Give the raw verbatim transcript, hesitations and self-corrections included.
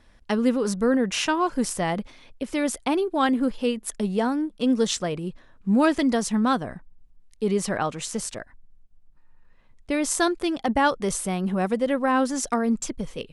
I believe it was Bernard Shaw who said, if there is anyone who hates a young English lady more than does her mother, it is her elder sister. There is something about this saying, however, that arouses our antipathy.